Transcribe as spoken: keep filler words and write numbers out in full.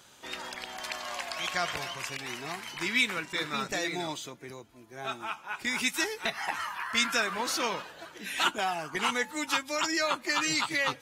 Qué capo, José Luis, ¿no? Divino el tema. Pinta divino. de mozo, pero gran... ¿Qué dijiste? ¿Pinta de mozo? No, que no me escuchen, por Dios, ¿qué dije?